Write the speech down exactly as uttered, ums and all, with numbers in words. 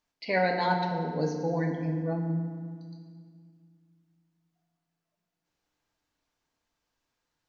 Terranato was born in Rome.